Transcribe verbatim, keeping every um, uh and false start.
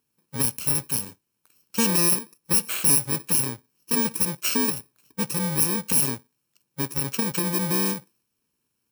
อย่าท้อใจใช่แล้วรักษาหัวใจให้มีความเชื่อมีความไว้ใจในทางช่องทางดี